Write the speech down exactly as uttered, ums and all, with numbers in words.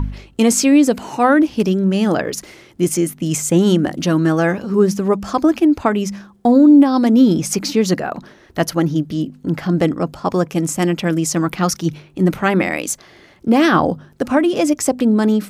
in a series of hard-hitting mailers. This is the same Joe Miller who was the Republican Party's own nominee six years ago. That's when he beat incumbent Republican Senator Lisa Murkowski in the primaries. Now, the party is accepting money